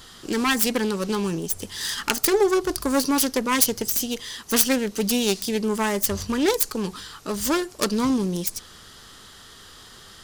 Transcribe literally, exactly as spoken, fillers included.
немає зібрано в одному місці. А в цьому випадку ви зможете бачити всі важливі події, які відбуваються в Хмельницькому, в одному місці.